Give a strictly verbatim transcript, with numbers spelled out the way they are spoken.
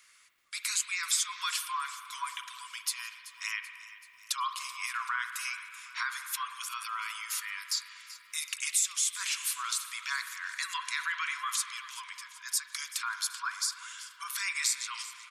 Because we have so much fun going to Bloomington and talking, interacting, having fun with other I U fans. It, it's so special for us to be back there. And look, everybody loves to be in Bloomington. It's a good times place. But Vegas is only